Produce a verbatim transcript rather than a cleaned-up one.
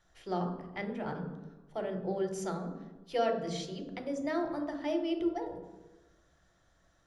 flock, and run, for an old song cured the sheep and is now on the highway to wealth.